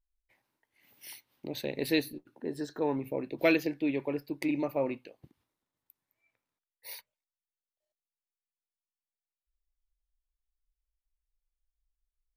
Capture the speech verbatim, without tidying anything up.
No sé, ese es, ese es como mi favorito. ¿Cuál es el tuyo? ¿Cuál es tu clima favorito?